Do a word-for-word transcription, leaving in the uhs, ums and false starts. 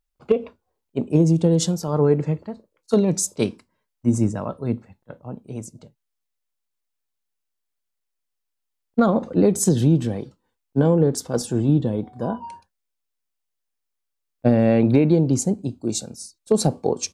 Okay, in age iterations our weight vector. So let's take this is our weight vector on age iteration. Now let's rewrite. Now let's first rewrite the uh, gradient descent equations. So suppose